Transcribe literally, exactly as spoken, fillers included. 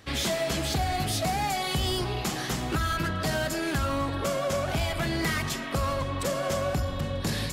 Shame, shame, shame. Mama doesn't know every night you go to